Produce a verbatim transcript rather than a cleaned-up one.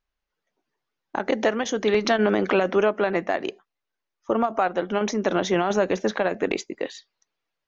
Aquest terme s'utilitza en nomenclatura planetària; forma part dels noms internacionals d'aquestes característiques.